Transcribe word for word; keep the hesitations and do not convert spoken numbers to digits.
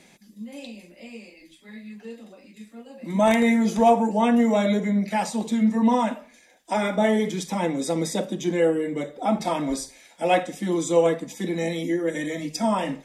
Name, age, where you live, and what you do for a living. My name is Robert Wanyu. I live in Castleton, Vermont. Uh, my age is timeless. I'm a septuagenarian, but I'm timeless. I like to feel as though I could fit in any era at any time.